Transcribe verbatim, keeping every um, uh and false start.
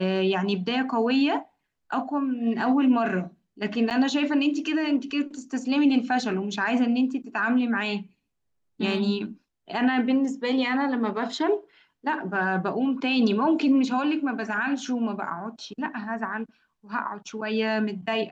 آه، يعني بداية قوية أقوى من أول مرة. لكن أنا شايفة إن أنت كده أنت كده بتستسلمي للفشل ومش عايزة إن أنت تتعاملي معاه. مم. يعني انا بالنسبه لي انا لما بفشل، لا ب- بقوم تاني. ممكن مش هقولك ما بزعلش وما بقعدش، لا هزعل وهقعد شويه متضايقه،